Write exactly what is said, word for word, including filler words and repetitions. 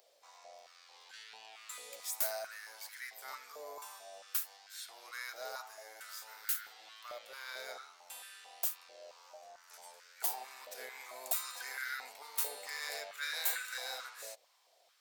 Cristales gritando, soledades en papel. No tengo tiempo que perder.